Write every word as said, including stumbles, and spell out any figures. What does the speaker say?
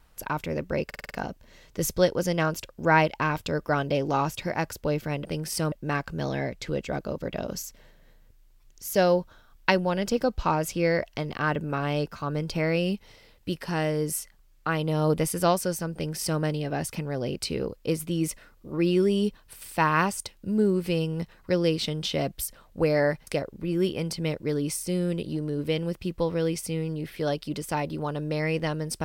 after the breakup. The split was announced right after Grande lost her ex-boyfriend, being so Mac Miller to a drug overdose. So I want to take a pause here and add my commentary, because I know this is also something so many of us can relate to, is these really fast moving relationships where you get really intimate really soon, you move in with people really soon, you feel like you decide you want to marry them and spend